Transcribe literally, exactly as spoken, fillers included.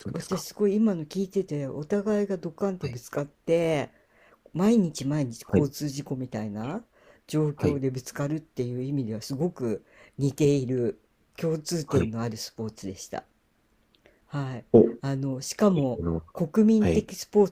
そうですか。私すごい今の聞いてて、お互いがドカンとはい。ぶつかって、毎日毎日はい。交通事故みたいな状はい。況でぶつかるっていう意味ではすごく似ている共通はい。点のあるスポーツでした。はい。お、あの、しかもいいと思います。国民はい。的スポーツ